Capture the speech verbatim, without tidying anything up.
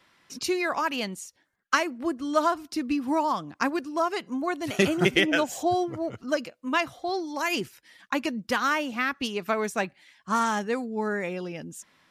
to your audience, I would love to be wrong. I would love it more than anything. Yes. The whole, like my whole life, I could die happy if I was like, ah, there were aliens.